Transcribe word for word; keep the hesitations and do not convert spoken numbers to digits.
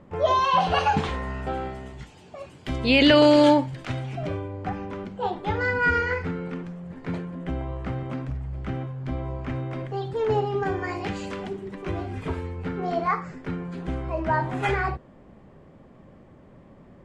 Yellow. Thank you, Mama. देखिए मेरी मम्मा ने मेरा हलवा भी बना